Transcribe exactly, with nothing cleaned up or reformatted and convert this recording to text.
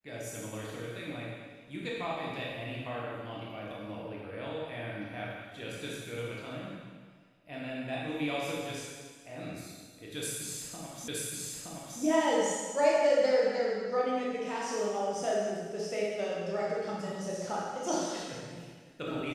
a similar sort of thing. Like, you could pop into any part of Monty Python the Holy Grail and have just as good of a time. And then that movie also just ends. It just stops. Just stops. Yes, right. They're they're running at the castle, and all of a sudden the state the director comes in and says, "Cut." It's like the police.